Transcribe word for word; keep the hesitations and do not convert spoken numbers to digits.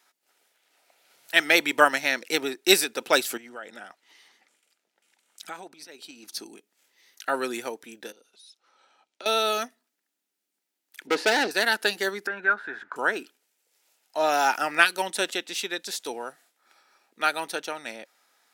And maybe Birmingham it was, isn't the place for you right now. I hope he take heed to it. I really hope he does. Uh, besides that, I think everything else is great. Uh, I'm not going to touch at the shit at the store. I'm not going to touch on that.